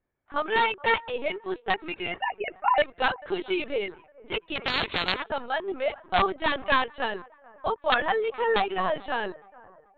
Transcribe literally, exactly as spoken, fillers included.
हमरा एकटा एहन पुस्तक विक्रेता के पाबि कऽ खुशी भेल जे किताब सभक संबंध में बहुत जानकार छल। ओ पढ़ल लिखल लागि रहल छल।